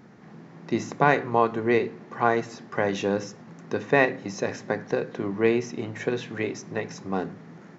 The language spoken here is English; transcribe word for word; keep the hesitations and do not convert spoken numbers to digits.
despite moderate price pressures the Fed is expected to raise interest rates next month